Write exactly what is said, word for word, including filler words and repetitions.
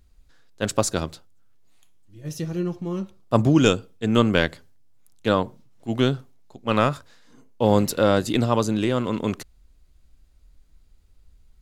Dann Spaß gehabt. Wie heißt die Halle nochmal? Bambule in Nürnberg. Genau, Google, guck mal nach. Und äh, die Inhaber sind Leon und, und